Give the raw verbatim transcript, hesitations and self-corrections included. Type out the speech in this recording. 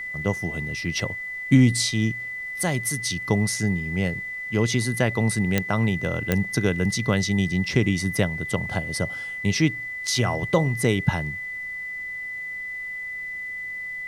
都符合你的需求。与其在自己公司里面，尤其是在公司里面，当你的人这个人际关系你已经确立是这样的状态的时候，你去搅动这一盘